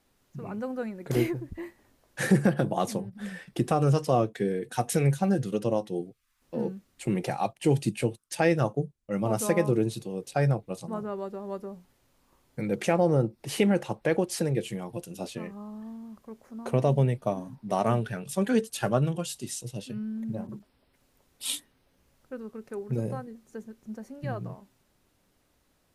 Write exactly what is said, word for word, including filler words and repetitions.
좀 음. 안정적인 느낌. 그리고 맞아. 음, 음, 기타는 살짝 그 같은 칸을 누르더라도 어, 음. 좀 이렇게 앞쪽 뒤쪽 차이 나고 얼마나 세게 맞아. 누른지도 차이 나고 그러잖아. 맞아, 맞아, 맞아. 근데 피아노는 힘을 다 빼고 치는 게 중요하거든, 사실. 아, 그러다 그렇구나. 보니까 나랑 음, 그냥 성격이 잘 맞는 걸 수도 있어, 사실. 그냥. 음. 그래도 그렇게 오래 근데 쳤다니 진짜, 진짜 음, 신기하다.